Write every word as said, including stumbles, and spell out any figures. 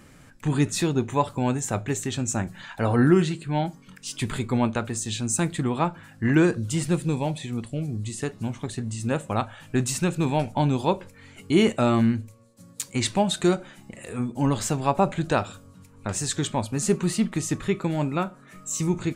pour être sûr de pouvoir commander sa PlayStation cinq. Alors logiquement, si tu précommandes ta PlayStation cinq, tu l'auras le dix-neuf novembre, si je me trompe, ou dix-sept, non, je crois que c'est le dix-neuf, voilà, le dix-neuf novembre en Europe. Et, euh, et je pense qu'on euh, ne le recevra pas plus tard. Enfin, c'est ce que je pense. Mais c'est possible que ces précommandes-là, si vous précommandez